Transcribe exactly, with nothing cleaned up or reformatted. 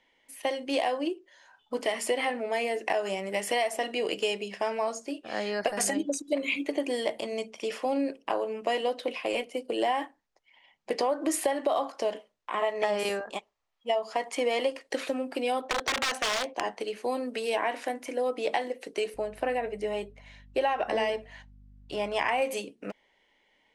سلبي قوي، وتأثيرها المميز قوي، يعني تأثيرها سلبي وإيجابي، فاهمة قصدي؟ ايوه بس أنا فهمك. بشوف إن حتة ال- إن التليفون أو الموبايلات والحاجات دي كلها بتعود بالسلب أكتر على الناس ايوه. يعني. لو خدتي بالك الطفل ممكن يقعد تلات أربع ساعات على التليفون، بي عارفة انت اللي هو بيقلب في التليفون، يتفرج على فيديوهات، يلعب ألعاب، ايوه. يعني عادي.